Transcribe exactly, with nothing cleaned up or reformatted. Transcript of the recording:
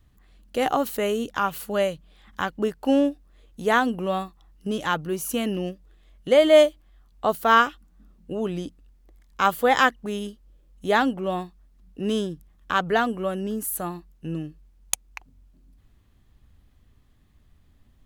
Kɛ ɔfɛyi afwɛ akpikun yanglɔn ni ablosiɛnu lele ɔfa wuli afwɛ akpi yanglɔn ni ablanglɔn ni san nu.